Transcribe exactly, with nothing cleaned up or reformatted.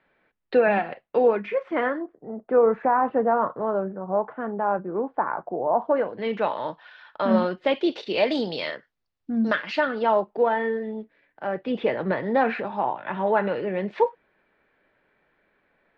对，我之前嗯就是刷社交网络的时候看到，比如法国会有那种，嗯呃，在地铁里面嗯马上要关呃地铁的门的时候，然后外面有一个人嗖